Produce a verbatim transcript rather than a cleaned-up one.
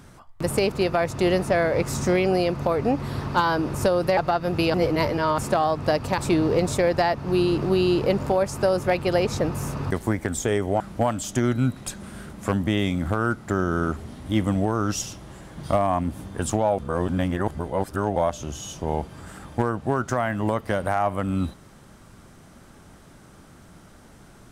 The safety of our students are extremely important, um, so they're above and beyond and installed the camera to ensure that we, we enforce those regulations. If we can save one, one student from being hurt or even worse, um, it's well broadening it over with their losses. So we're, we're trying to look at having